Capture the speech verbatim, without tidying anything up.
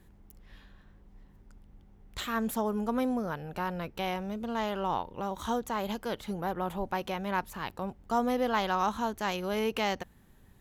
ไทม์โซนมันก็ไม่เหมือนกันนะแกไม่เป็นไรหรอกเราเข้าใจถ้าเกิดถึงแบบเราโทรไปแกไม่รับสายก็ก็ไม่เป็นไรเราก็เข้าใจเว้ยแก